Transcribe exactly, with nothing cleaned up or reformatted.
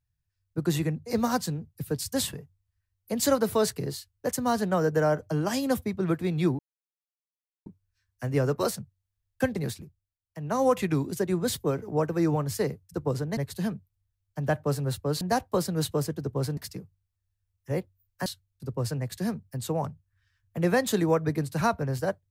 Because you can imagine if it's this way. Instead of the first case, let's imagine now that there are a line of people between you and the other person continuously. And now what you do is that you whisper whatever you want to say to the person next to him. And that person whispers, and that person whispers it to the person next to you. Right? And to the person next to him, and so on. And eventually what begins to happen is that